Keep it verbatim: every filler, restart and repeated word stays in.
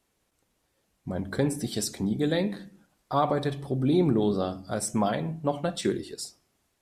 Mein künstliches Kniegelenk arbeitet problemloser als mein noch natürliches.